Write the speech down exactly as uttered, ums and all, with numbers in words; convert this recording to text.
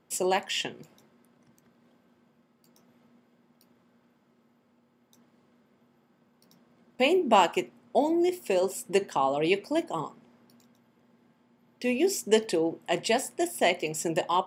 selection. Paint bucket only fills the color you click on. To use the tool, adjust the settings in the